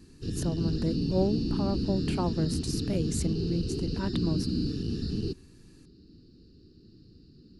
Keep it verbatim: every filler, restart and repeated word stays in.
summon the all-powerful traversed space and reach the utmost